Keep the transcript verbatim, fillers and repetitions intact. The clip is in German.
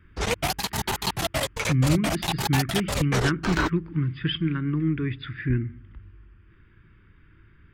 Nun ist es möglich, den gesamten Flug ohne Zwischenlandungen durchzuführen.